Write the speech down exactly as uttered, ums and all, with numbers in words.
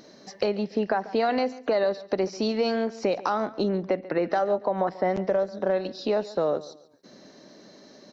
edificaciones que los presiden se han interpretado como centros religiosos.